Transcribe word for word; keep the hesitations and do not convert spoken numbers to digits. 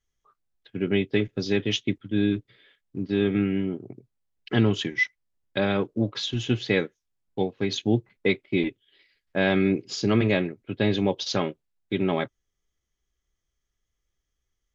te permitem fazer este tipo de, de, hum, anúncios. Ah, o que se sucede com o Facebook é que, hum, se não me engano, tu tens uma opção que não é